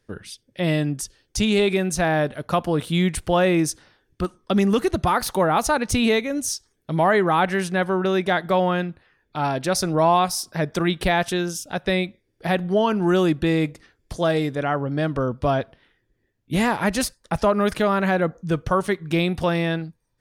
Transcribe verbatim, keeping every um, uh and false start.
And T. Higgins had a couple of huge plays. But, I mean, look at the box score. Outside of T. Higgins, Amari Rodgers never really got going. Uh, Justin Ross had three catches, I think. Had one really big play that I remember. But, yeah, I just I thought North Carolina had a, the perfect game plan.